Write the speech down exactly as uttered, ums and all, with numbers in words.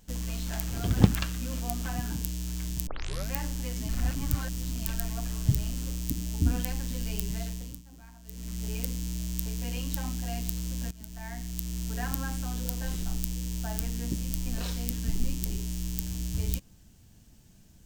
presidente da Câmara e o Bom Paraná. Verso presidente, para menor destinhada a Vossa Excelência, o projeto de lei zero trinta barra dois mil e treze, referente a um crédito suplementar por anulação de votação para o exercício financeiro de dois mil e treze.